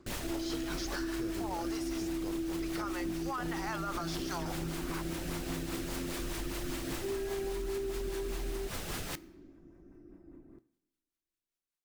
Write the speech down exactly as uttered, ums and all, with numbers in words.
Oh, this is becoming one hell of a show.